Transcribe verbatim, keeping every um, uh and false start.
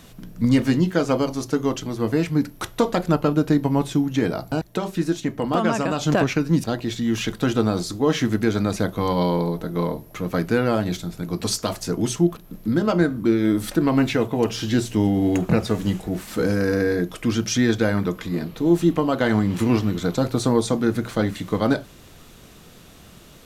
nie wynika za bardzo z tego, o czym rozmawialiśmy, kto tak naprawdę tej pomocy udziela. Kto fizycznie pomaga, pomaga za naszym tak. pośrednictwem. Tak? Jeśli już się ktoś do nas zgłosi, wybierze nas jako tego prowajdera, nieszczęsnego dostawcę usług. My mamy w tym momencie około trzydziestu pracowników, e, którzy przyjeżdżają do klientów i pomagają im w różnych rzeczach. To są osoby wykwalifikowane.